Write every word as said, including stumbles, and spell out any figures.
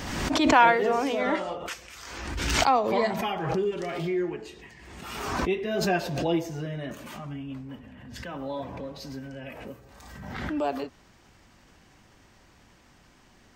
Key tires on here. Uh, oh, carbon yeah. fiber hood right here, which it does have some places in it. I mean, it's got a lot of places in it, actually. But it